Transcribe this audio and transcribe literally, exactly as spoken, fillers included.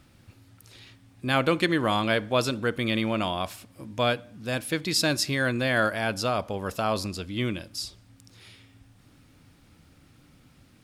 Now, don't get me wrong, I wasn't ripping anyone off, but that fifty cents here and there adds up over thousands of units.